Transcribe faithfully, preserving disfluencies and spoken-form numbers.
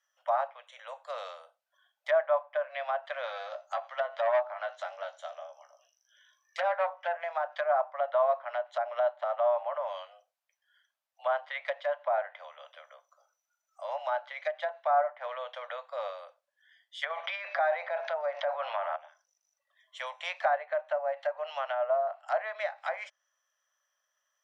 पाहत होती लोक, त्या डॉक्टरने मात्र आपला दवाखाना चांगला चालावा म्हणून त्या डॉक्टरने मात्र आपला दवाखाना चांगला चालावा म्हणून मांत्रिकाच्याच पार ठेवलं होतं डोकं. अहो मांत्रिकाच्याच पार ठेवलं होतं डोकं. शेवटी कार्यकर्ता वैतागून म्हणाला शेवटी कार्यकर्ता वैतागून म्हणाला अरे मी आयुष्य